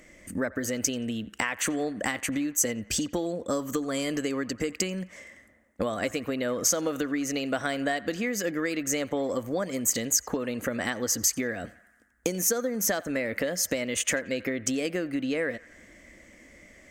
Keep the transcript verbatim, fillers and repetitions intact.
representing the actual attributes and people of the land they were depicting? Well, I think we know some of the reasoning behind that, but here's a great example of one instance, quoting from Atlas Obscura. In southern South America, Spanish chartmaker Diego Gutierrez